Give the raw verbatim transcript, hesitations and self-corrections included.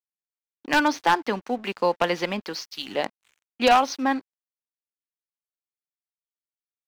Nonostante un pubblico palesemente ostile, gli Horsemen